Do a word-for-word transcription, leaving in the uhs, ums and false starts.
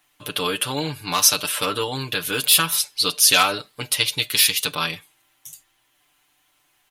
Bedeutung maß er der Förderung der Wirtschafts-, Sozial- und Technikgeschichte bei.